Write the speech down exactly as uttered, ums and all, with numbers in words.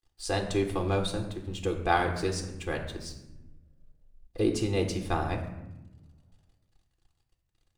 sent to Formosa to construct barracks and trenches. eighteen eighty-five.